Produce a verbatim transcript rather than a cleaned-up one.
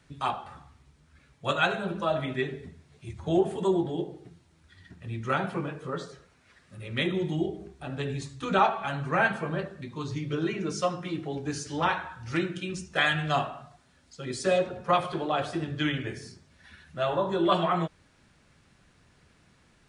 up. What Ali ibn Abi Talib did, he called for the wudu, and he drank from it first, and he made wudu, and then he stood up and drank from it, because he believed that some people dislike drinking standing up. So he said, Prophet of Allah, I've seen him doing this. Now, radiallahu anhu,